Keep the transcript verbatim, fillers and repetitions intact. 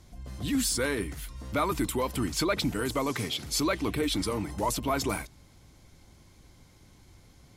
You save. Valid through twelve three. Selection varies by location. Select locations only while supplies last.